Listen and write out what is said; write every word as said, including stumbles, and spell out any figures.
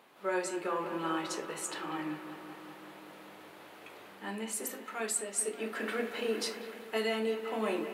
rosy golden light at this time. And this is a process that you could repeat at any point